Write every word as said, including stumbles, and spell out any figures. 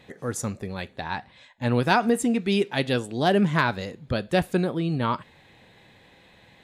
or something like that. And without missing a beat, I just let him have it, but definitely not